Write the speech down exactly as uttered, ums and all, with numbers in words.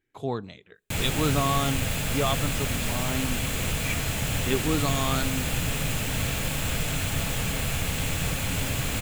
coordinator. It was on the offensive line coach. It was on